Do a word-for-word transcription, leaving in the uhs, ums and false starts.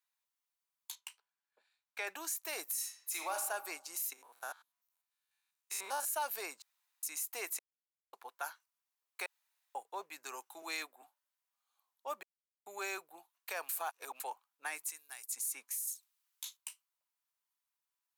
Kedu steeti Tiwa Savage si pụta? Tiwa Savage si steeti pụta. Kedu o bidoro kụwa egwu? O bidoro kụwa egwu kemgbe nineteen ninety-six.